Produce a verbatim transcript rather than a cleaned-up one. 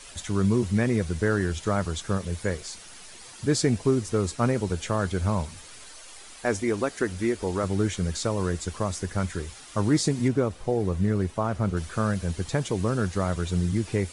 to remove many of the barriers drivers currently face. This includes those unable to charge at home. As the electric vehicle revolution accelerates across the country, a recent YouGov poll of nearly five hundred current and potential learner drivers in the U K